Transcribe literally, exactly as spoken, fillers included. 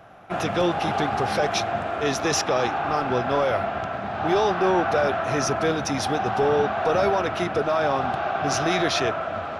To goalkeeping perfection is this guy, Manuel Neuer. We all know about his abilities with the ball, but I want to keep an eye on his leadership.